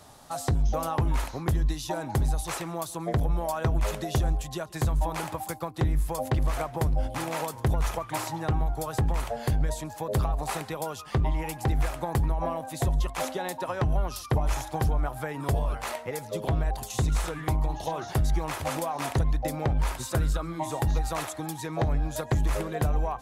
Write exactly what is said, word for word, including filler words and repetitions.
Dans la rue, au milieu des jeunes, mes associés et moi sommes ivres morts à l'heure où tu déjeunes. Tu dis à tes enfants de ne pas fréquenter les fauves qui vagabondent. Nous on road prod, je crois que les signalements correspondent. Mais est-ce une faute grave, on s'interroge. Les lyrics dévergondent, normal on fait sortir tout ce qui à l'intérieur ronge. Je crois juste qu'on joue à merveille nos rôles. Élève du grand maître, tu sais que seul lui contrôle. Ceux qui ont le pouvoir nous traitent de démons. Et ça les amuse, on représente ce que nous aimons. Ils nous accusent de violer la loi.